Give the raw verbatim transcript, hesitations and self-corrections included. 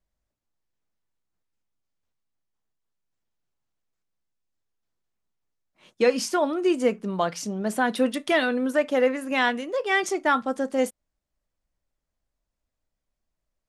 Ya işte onu diyecektim bak şimdi. Mesela çocukken önümüze kereviz geldiğinde gerçekten patates